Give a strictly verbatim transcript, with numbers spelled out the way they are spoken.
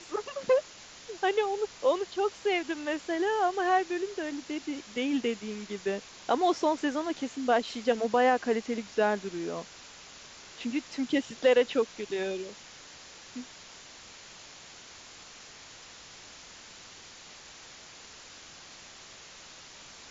Hani onu onu çok sevdim mesela ama her bölüm de öyle dedi, değil dediğin gibi. Ama o son sezona kesin başlayacağım. O bayağı kaliteli, güzel duruyor. Çünkü tüm kesitlere çok gülüyorum.